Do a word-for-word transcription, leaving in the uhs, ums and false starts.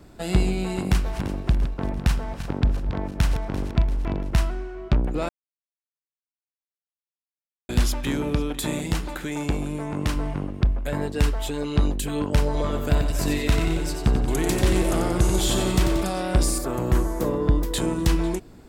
This beauty queen, an addiction to all my fantasies, really unsurpassable to me.